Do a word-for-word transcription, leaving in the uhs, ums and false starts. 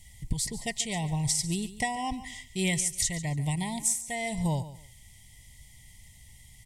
Posluchači, já vás vítám, je středa dvanáctého